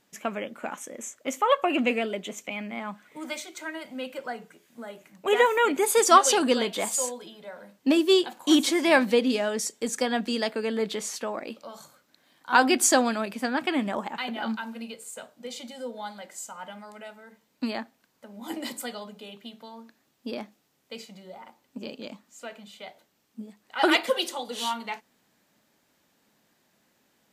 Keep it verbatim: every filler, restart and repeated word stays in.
It's covered in crosses. Is Fallout Boy a big religious fan now? Ooh, they should turn it, make it like, like... Wait, no, no, this is also no, wait, religious. Like Soul Eater. Maybe of each of their videos is gonna be like a religious story. Ugh. Um, I'll get so annoyed because I'm not gonna know half I of know, them. I'm gonna get so... They should do the one like Sodom or whatever. Yeah. The one that's like all the gay people. Yeah. They should do that. Yeah, yeah. So I can ship. Yeah. I, okay. I could be totally wrong with that.